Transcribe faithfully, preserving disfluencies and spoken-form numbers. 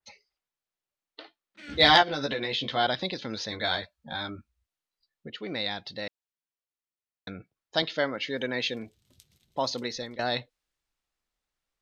Yeah, I have another donation to add. I think it's from the same guy, um, which we may add today. And thank you very much for your donation. Possibly same guy.